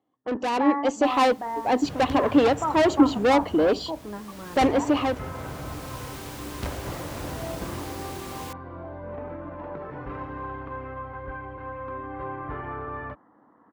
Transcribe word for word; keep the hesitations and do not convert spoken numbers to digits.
Und dann ist sie halt, als ich gedacht habe, okay, jetzt traue ich mich wirklich, dann ist sie halt...